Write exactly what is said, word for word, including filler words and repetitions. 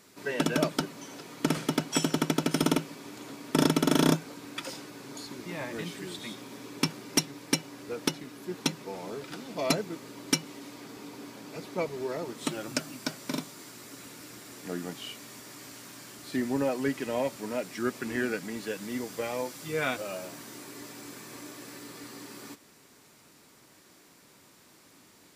fanned out. Yeah, interesting. That two fifty bar is a little high, but that's probably where I would set them. Oh, you want to see, we're not leaking off, we're not dripping here. That means that needle valve. Yeah. Uh,